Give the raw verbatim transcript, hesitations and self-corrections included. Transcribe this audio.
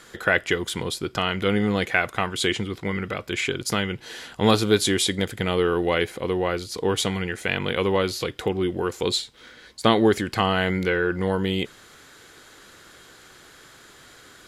I crack jokes most of the time. Don't even like have conversations with women about this shit. It's not even, unless if it's your significant other or wife, otherwise it's, or someone in your family, otherwise it's like totally worthless. It's not worth your time. They're normie.